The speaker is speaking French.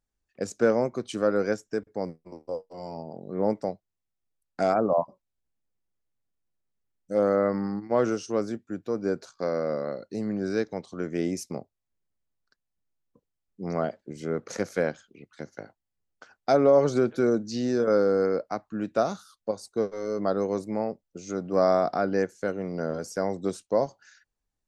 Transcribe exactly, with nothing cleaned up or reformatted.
espérant que tu vas le rester pendant longtemps. Alors, euh, moi, je choisis plutôt d'être euh, immunisé contre le vieillissement. Ouais, je préfère, je préfère. Alors, je te dis euh, à plus tard parce que malheureusement, je dois aller faire une euh, séance de sport.